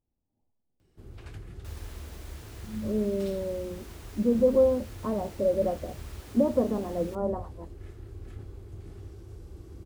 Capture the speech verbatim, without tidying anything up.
Eh, yo llegué a las tres de la tarde. No, perdón, a las nueve de la mañana.